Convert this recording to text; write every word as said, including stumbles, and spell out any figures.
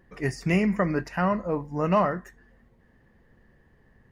It's named from the town of Lanark.